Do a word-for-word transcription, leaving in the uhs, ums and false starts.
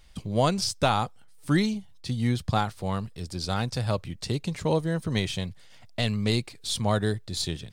one-stop, free-to-use platform is designed to help you take control of your information and make smarter decisions.